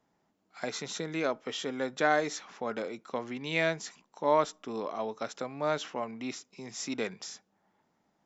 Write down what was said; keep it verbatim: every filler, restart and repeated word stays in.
I sincerely apologise for the inconvenience caused to our customers from this incidents